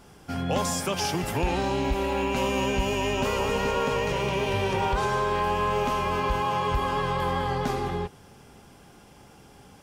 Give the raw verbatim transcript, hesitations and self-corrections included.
Ostašu tvoj.